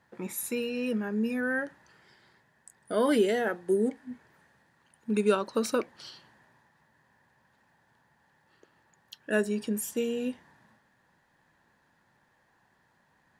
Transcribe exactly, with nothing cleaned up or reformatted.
Let me see in my mirror. Oh yeah, boo. I'll give you all a close-up. As you can see,